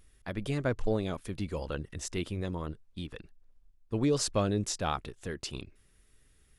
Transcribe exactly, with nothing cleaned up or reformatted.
I began by pulling out fifty golden and staking them on even. The wheel spun and stopped at thirteen.